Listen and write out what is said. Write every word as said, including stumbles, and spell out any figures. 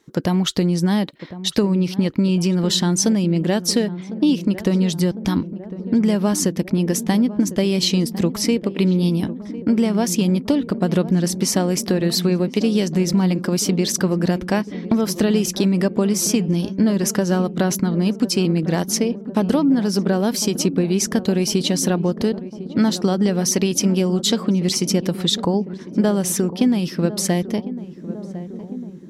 потому что не знают, что у них нет ни единого шанса на иммиграцию, и их никто не ждет там. Для вас эта книга станет настоящей инструкцией по применению. Для вас я не только подробно расписала историю своего переезда из маленького сибирского городка в австралийский мегаполис Сидней, но и рассказала про основные пути иммиграции, подробно разобрала все типы виз, которые сейчас работают, нашла для вас рейтинги лучших университетов и школ, дала ссылки на их веб-сайты.